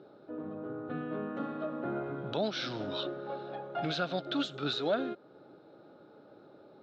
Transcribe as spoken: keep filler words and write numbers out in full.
Bonjour. Nous avons tous besoin